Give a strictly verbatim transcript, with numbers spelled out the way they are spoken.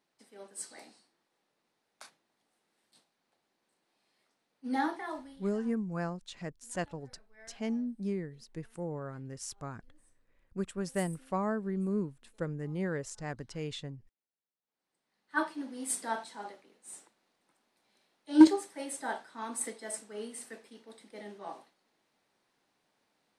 to feel this way. Now that we William Welch had settled ten years before on this spot, which was then far removed from the nearest habitation. How can we stop child abuse? angels place dot com suggests ways for people to get involved.